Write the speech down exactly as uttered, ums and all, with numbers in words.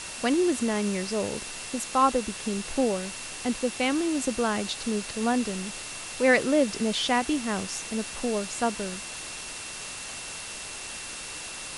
When he was nine years old, his father became poor, and the family was obliged to move to London, where it lived in a shabby house in a poor suburb.